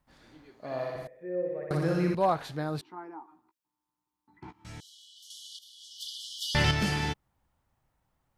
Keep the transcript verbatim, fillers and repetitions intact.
Uh, feels like a million bucks, man. Let's try it out.